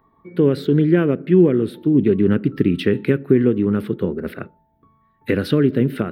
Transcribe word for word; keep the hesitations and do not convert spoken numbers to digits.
assomigliava più allo studio di una pittrice che a quello di una fotografa. Era solita infatti